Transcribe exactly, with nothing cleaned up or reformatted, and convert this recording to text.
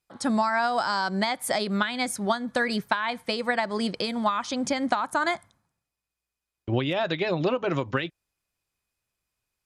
tomorrow. Uh, Mets a minus one thirty-five favorite, I believe, in Washington. Thoughts on it? Well, yeah, they're getting a little bit of a break